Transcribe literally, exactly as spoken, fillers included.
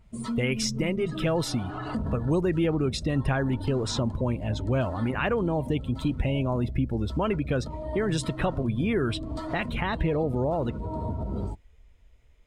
They extended Kelsey, but will they be able to extend Tyreek Hill at some point as well? I mean, I don't know if they can keep paying all these people this money because here in just a couple years, that cap hit overall, the